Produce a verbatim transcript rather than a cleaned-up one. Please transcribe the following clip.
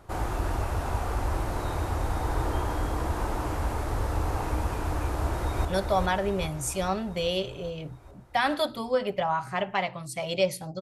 No tomar dimensión de eh, tanto tuve que trabajar para conseguir eso.